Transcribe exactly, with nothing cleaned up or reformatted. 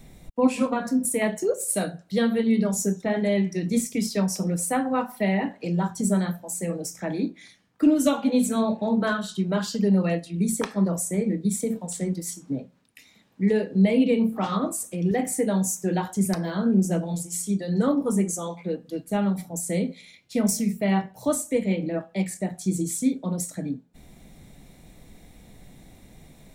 Bonjour à toutes et à tous, bienvenue dans ce panel de discussion sur le savoir-faire et l'artisanat français en Australie que nous organisons en marge du marché de Noël du lycée Condorcet, le lycée français de Sydney. Le Made in France et l'excellence de l'artisanat, nous avons ici de nombreux exemples de talents français qui ont su faire prospérer leur expertise ici en Australie.